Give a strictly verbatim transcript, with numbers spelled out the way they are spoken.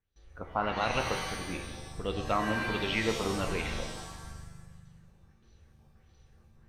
que fa de barra per servir, però totalment protegida per una reixa.